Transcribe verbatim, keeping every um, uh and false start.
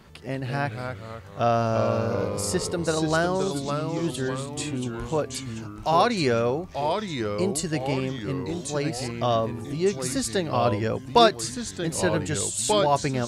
and hack, hack uh, uh, system that system allows, that allows users, users to put to audio, audio into the game audio, in place game of in the existing audio, but existing instead audio, of just swapping out